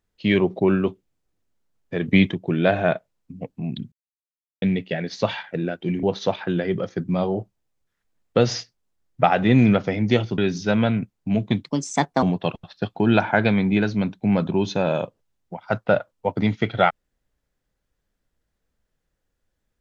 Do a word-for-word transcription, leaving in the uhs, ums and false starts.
تفكيره كله، تربيته كلها م- م- انك يعني الصح اللي هتقوليه هو الصح اللي هيبقى في دماغه. بس بعدين المفاهيم دي هتطول الزمن ممكن تكون ثابته ومترسخه. كل حاجه من دي لازم تكون مدروسه، وحتى واخدين فكره